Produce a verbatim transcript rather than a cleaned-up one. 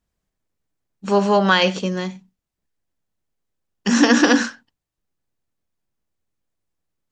Vovô Mike, né?